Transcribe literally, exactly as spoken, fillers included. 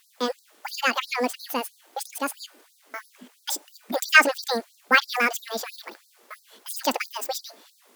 And what you found after you looks at it says, this is discussing it. Uh, in two thousand fifteen, why did we allow this information on Gateway? Uh, this is just about this. We should be